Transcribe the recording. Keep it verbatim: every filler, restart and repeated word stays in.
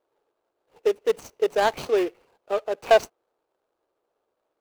It, it's, it's actually a, a test